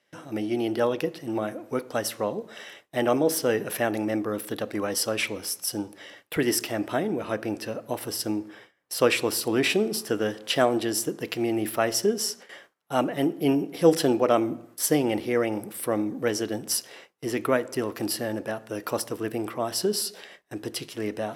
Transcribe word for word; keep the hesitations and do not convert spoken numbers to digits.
I'm a union delegate in my workplace role, and I'm also a founding member of the W A Socialists. And through this campaign, we're hoping to offer some socialist solutions to the challenges that the community faces. Um, and in Hilton, what I'm seeing and hearing from residents is a great deal of concern about the cost of living crisis, and particularly about